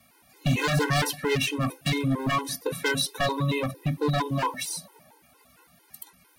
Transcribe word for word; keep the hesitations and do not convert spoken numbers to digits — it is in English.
He has an aspiration of being amongst the first colony of people on Mars.